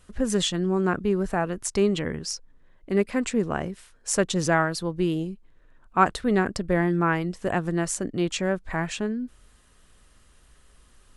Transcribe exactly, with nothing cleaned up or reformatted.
position will not be without its dangers. In a country life, such as ours will be, ought we not to bear in mind the evanescent nature of passion?